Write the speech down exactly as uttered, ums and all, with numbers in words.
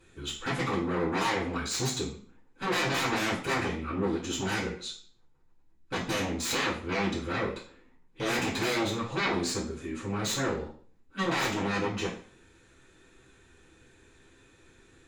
is perfectly well aware of my system, and I have my own thinking on religious matters. But being himself very devout, he entertains a holy sympathy for my soul, and I do not object.